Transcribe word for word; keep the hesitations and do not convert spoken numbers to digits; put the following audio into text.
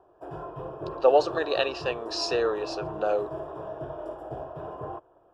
There wasn't really anything serious of note.